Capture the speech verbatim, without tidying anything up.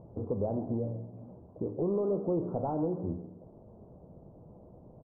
उसको बयान किया कि उन्होंने कोई खता नहीं की,